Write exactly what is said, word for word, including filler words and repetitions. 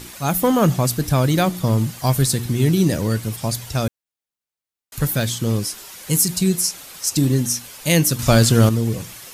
Platform on Hospitality dot com offers a community network of hospitality professionals, institutes, students, and suppliers around the world.